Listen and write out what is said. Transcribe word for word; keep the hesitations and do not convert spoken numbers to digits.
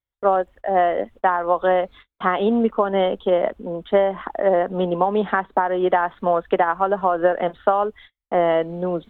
راز در واقع تعیین میکنه که چه مینیمومی هست برای دستمزد که در حال حاضر امسال